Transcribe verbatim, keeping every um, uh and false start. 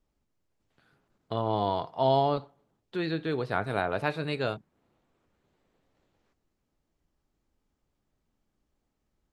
哦哦，对对对，我想起来了，他是那个